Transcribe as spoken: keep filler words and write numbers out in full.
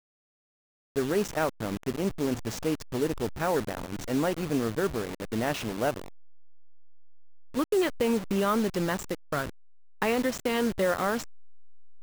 The race outcome could influence the state's political power balance and might even reverberate at the national level. Looking at things beyond the domestic front, I understand there are